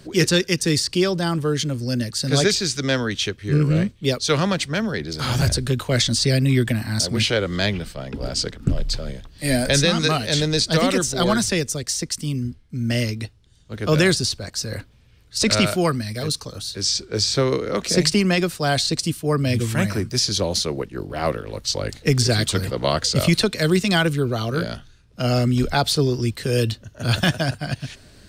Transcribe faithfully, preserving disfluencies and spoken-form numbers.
It's a it's a scaled down version of Linux. Because like, this is the memory chip here, mm-hmm, right? Yep. So how much memory does it oh, have? Oh, that's a good question. See, I knew you were going to ask I me. I wish I had a magnifying glass. I could probably tell you. Yeah, it's and then not the, much. And then this daughter I think it's, board. I want to say it's like sixteen meg. Look at oh, that. There's the specs there. sixty-four uh, meg. I was close. It's, it's so okay. sixteen meg of flash, sixty-four meg and of frankly, RAM. This is also what your router looks like. Exactly. If you took the box out. If you took everything out of your router, yeah. um, you absolutely could.